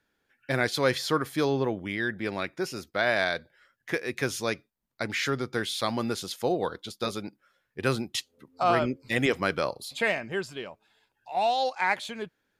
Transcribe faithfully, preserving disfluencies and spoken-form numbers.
And I, so I sort of feel a little weird being like, this is bad. Cause like, I'm sure that there's someone this is for. It just doesn't, it doesn't ring uh, any of my bells. Chan, here's the deal. All action